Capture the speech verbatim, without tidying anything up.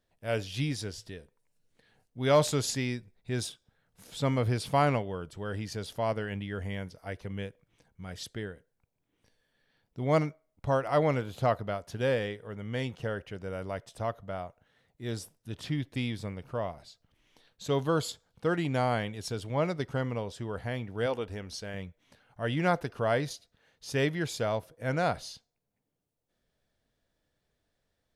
as Jesus did. We also see his some of his final words where he says, Father, into your hands I commit my spirit. The one part I wanted to talk about today, or the main character that I'd like to talk about, is the two thieves on the cross. So verse thirty-nine, it says, one of the criminals who were hanged railed at him, saying, Are you not the Christ? Save yourself and us.